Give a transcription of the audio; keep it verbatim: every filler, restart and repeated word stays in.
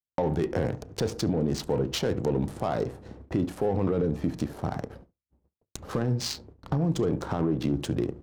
of the Earth, Testimonies for the Church, Volume five, page four hundred fifty-five. Friends, I want to encourage you today.